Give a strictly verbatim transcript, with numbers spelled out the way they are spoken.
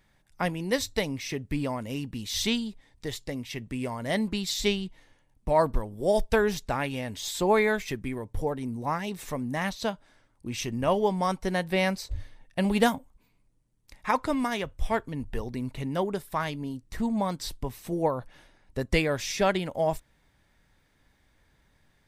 I mean, this thing should be on A B C. This thing should be on N B C. Barbara Walters, Diane Sawyer should be reporting live from NASA. We should know a month in advance, and we don't. How come my apartment building can notify me two months before that they are shutting off